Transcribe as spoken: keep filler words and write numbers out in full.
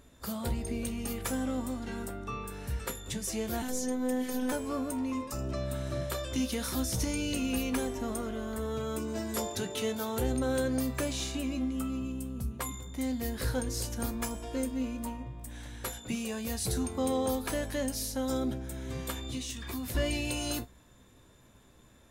کاری بیقرارم جز یه لحظه مهربونی، دیگه خواسته ای ندارم تو کنار من بشینی. دل خستم و ببینی بیای از تو باغ قسم یه شکوفه ای